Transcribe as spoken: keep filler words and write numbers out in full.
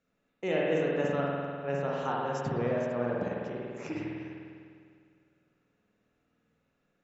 Yeah, there's a there's a there's a hardness to it as compared to pancakes.